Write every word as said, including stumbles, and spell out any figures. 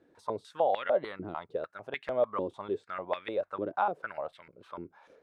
som svarar i den här enkäten. För det kan vara bra som lyssnare att bara veta vad det är för några som, som